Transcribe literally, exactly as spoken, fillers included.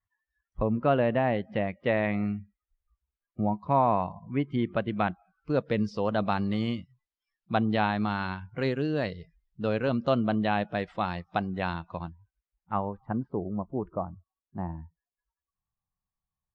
ผมก็เลยได้แจกแจงหัวข้อวิธีปฏิบัติเพื่อเป็นโสดาบันนี้บรรยายมาเรื่อยๆโดยเริ่มต้นบรรยายไปฝ่ายปัญญาก่อนเอาชั้นสูงมาพูดก่อนนะ